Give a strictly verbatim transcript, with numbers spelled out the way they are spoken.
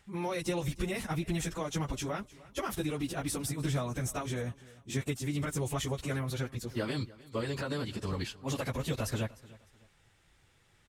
moje telo vypne a vypne všetko, čo ma počúva. Čo mám vtedy robiť, aby som si udržal ten stav, že, že keď vidím pred sebou fľašu vodky, ja nemám zažrať pizzu? Ja viem, to jedenkrát nevadí, keď to robíš. Možno taká protiotázka, že